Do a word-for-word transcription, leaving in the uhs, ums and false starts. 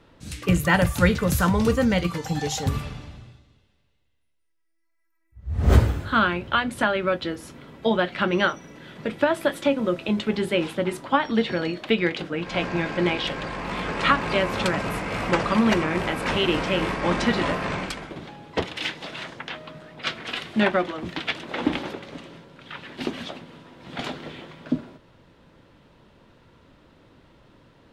Is that a freak or someone with a medical condition? Hi, I'm Sally Rogers. All that coming up. But first let's take a look into a disease that is quite literally, figuratively taking over the nation. Pap-Des-Tourette's, more commonly known as P D T or T T D. No problem.